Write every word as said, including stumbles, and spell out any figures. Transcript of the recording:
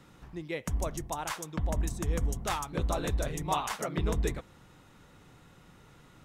Ninguém pode parar quando o pobre se revoltar. Meu talento é rimar, pra mim não tem